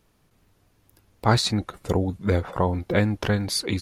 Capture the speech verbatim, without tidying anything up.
Passing through the front entrance is